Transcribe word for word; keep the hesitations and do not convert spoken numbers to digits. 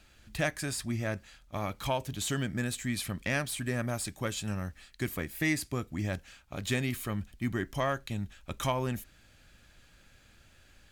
Texas. We had uh, Call to Discernment Ministries from Amsterdam ask a question on our Good Fight Facebook. We had uh, Jenny from Newbury Park and a call-in